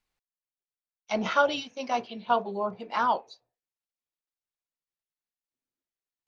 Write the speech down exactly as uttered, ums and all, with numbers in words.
And how do you think I can help lure him out?